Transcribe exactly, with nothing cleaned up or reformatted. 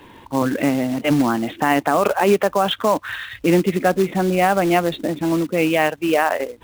eremuan, ez da? Eta hor, haietako asko identifikatu izan dira, baina beste esango nuke ia erdia